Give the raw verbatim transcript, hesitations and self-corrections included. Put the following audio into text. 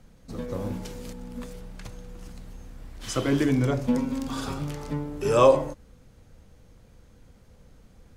Tamam. Hesap elli bin lira. Ya